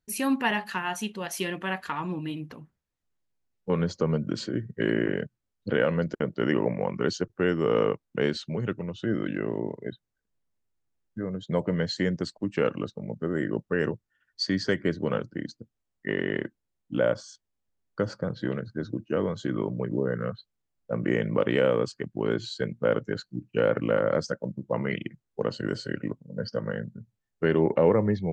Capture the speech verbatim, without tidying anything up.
para cada situación o para cada momento. Honestamente, sí. Eh, realmente te digo, como Andrés Cepeda es muy reconocido, yo, es- yo no no que me siente escucharlas, como te digo, pero sí sé que es buen artista, que las pocas canciones que he escuchado han sido muy buenas, también variadas, que puedes sentarte a escucharla hasta con tu familia, por así decirlo, honestamente. Pero ahora mismo